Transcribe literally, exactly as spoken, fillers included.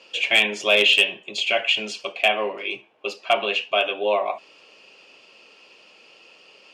translation, Instructions for Cavalry, was published by the War Office.